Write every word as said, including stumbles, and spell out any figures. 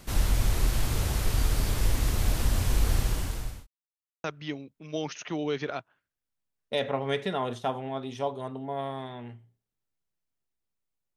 Sabiam o monstro que o WoW ia virar. É, provavelmente não. Eles estavam ali jogando uma.